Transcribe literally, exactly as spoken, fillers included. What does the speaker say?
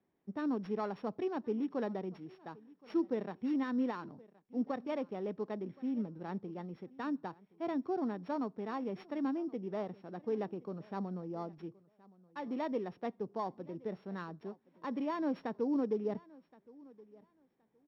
Tano girò la sua prima pellicola da regista, Super Rapina a Milano, un quartiere che all'epoca del film, durante gli anni settanta, era ancora una zona operaia estremamente diversa da quella che conosciamo noi oggi. Al di là dell'aspetto pop del personaggio, Adriano è stato uno degli artisti